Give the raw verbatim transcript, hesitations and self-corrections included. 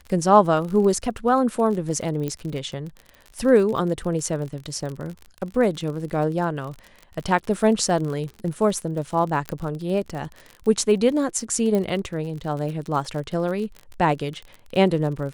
Gonzalvo, who was kept well informed of his enemy's condition, threw, on the twenty-seventh of December, a bridge over the Garigliano, attacked the French suddenly, and forced them to fall back upon Gaeta, which they did not succeed in entering until they had lost artillery, baggage, and a number of